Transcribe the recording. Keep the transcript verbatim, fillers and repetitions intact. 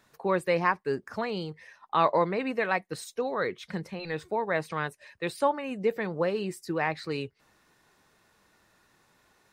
Of course, they have to clean, uh, or maybe they're like the storage containers for restaurants. There's so many different ways to actually